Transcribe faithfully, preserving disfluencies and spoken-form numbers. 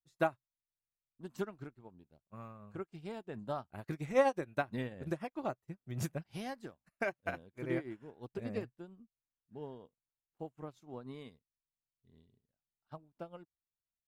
것이다. 저는 그렇게 봅니다. 어. 그렇게 해야 된다. 아, 그렇게 해야 된다. 예. 근데 할 것 같아요, 민주당? 해야죠. 예. 그리고 어떻게 예. 됐든 뭐 사 플러스 일이 이 한국당을